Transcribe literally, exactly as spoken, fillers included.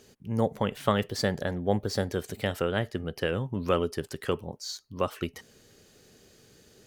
zero point five percent and one percent of the cathode active material relative to cobalt's roughly